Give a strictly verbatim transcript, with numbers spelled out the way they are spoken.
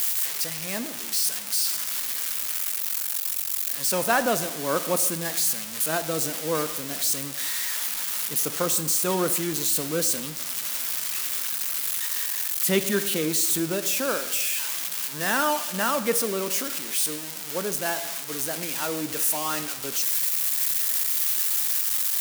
to handle these things. And so if that doesn't work, what's the next thing? If that doesn't work, the next thing, if the person still refuses to listen, take your case to the church. Now, now it gets a little trickier. So what does that, what does that mean? How do we define the church?